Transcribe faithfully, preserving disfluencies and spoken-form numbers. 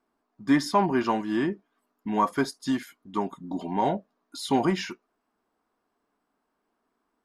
Décembre et janvier, mois festifs donc gourmands, sont riches.